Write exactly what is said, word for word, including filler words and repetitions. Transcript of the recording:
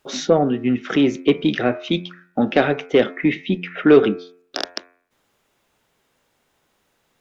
s'orne d'une frise épigraphique en caractères kufiques fleuris.